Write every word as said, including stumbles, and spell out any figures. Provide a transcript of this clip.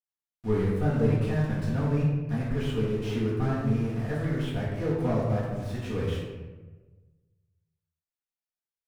Were your friend Lady Catherine to know me, I am persuaded she would find me in every respect ill qualified for the situation.